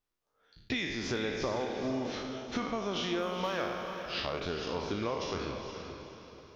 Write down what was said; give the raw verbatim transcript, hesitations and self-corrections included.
Dies ist der letzte Aufruf für Passagier Meier. Schalte es aus dem Lautsprecher.